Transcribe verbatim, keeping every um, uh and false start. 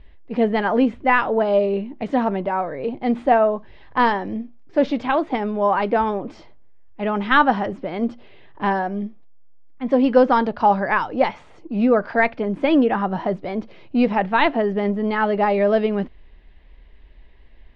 because then at least that way I still have my dowry. And so, um, so she tells him, well, I don't, I don't have a husband. Um, and so he goes on to call her out. Yes, you are correct in saying you don't have a husband. You've had five husbands, and now the guy you're living with